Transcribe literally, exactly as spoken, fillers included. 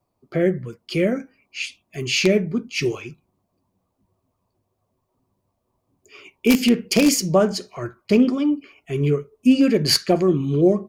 prepared with care and shared with joy. If your taste buds are tingling and you're eager to discover more